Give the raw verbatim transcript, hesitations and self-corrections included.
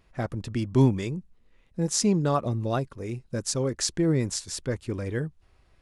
happened to be booming, and it seemed not unlikely that so experienced a speculator